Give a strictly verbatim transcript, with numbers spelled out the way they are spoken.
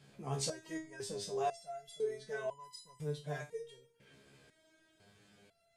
onside kick against us the last time, so he's got all that stuff in his package. And